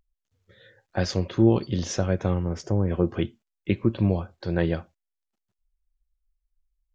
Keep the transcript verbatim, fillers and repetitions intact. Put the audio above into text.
À son tour, il s'arrêta un instant et reprit: — Écoute-moi, Tonaïa.